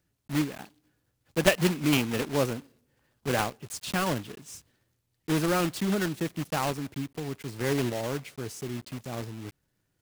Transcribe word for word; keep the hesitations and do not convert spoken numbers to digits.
knew that. But that didn't mean that it wasn't without its challenges. It was around two hundred fifty thousand people, which was very large for a city two thousand years.